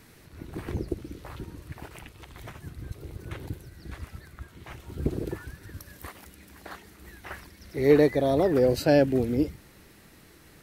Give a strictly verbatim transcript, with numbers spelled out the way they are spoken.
ఏడు ఎకరాల వ్యవసాయ భూమి.